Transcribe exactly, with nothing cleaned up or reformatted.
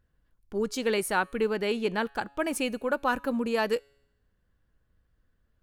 பூச்சிகளை சாப்பிடுவதை என்னால் கற்பனை செய்து கூட பார்க்க முடியாது.